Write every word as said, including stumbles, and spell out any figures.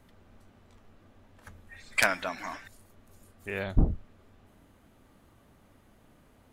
Kind of dumb, huh? Yeah.